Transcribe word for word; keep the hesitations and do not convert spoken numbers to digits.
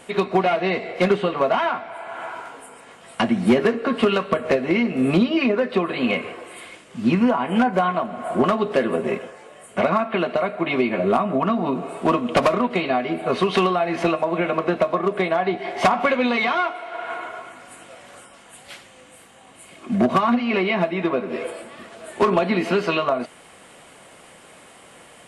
கூடாது என்று சொல்வதா? அது எதற்கு சொல்லப்பட்டது? நீங்க எதை சொல்றீங்க? இது அன்னதானம், உணவு தருவது. தர்காக்களை தரக்கூடியவைகள் எல்லாம் உணவு. ஒரு தபர்ருக்கை நாடி ரசூல் ஸல்லல்லாஹு அலைஹி வஸல்லம் அவர்களிடமிருந்து தபர்ருக்கை நாடி சாப்பிடவில்லையா? புகாரியிலேயே ஹதீஸ் வருது. ஒரு மஜ்லிஸ்ல ஸல்லல்லாஹு அலைஹி